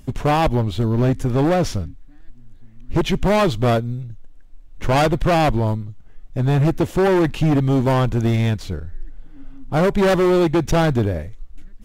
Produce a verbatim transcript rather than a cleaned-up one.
problems that relate to the lesson. Hit your pause button, try the problem, and then hit the forward key to move on to the answer. I hope you have a really good time today.